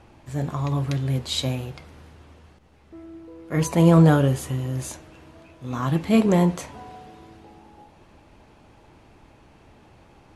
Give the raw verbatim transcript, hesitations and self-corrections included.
is an all-over lid shade. First thing you'll notice is a lot of pigment.